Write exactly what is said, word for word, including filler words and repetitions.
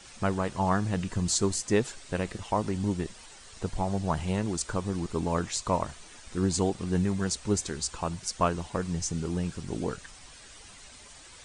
My right arm had become so stiff that I could hardly move it. The palm of my hand was covered with a large scar, the result of the numerous blisters caused by the hardness and the length of the work.